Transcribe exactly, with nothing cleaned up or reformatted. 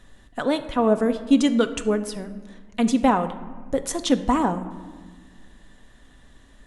At length, however, he did look towards her, and he bowed, but such a bow!